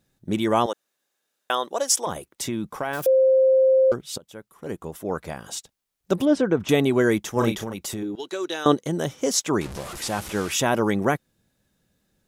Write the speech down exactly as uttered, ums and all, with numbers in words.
Meteorologists found what it's like to craft such a critical forecast. The blizzard of January twenty twenty-two will go down in the history books after shattering records